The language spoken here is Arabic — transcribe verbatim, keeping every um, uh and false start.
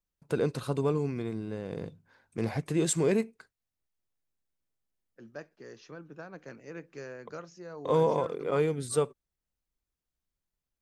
حتى الانتر خدوا بالهم من ال من الحته دي. اسمه ايريك. الباك الشمال بتاعنا كان ايريك جارسيا اه وجيرارد ايوه مارتن. بالظبط.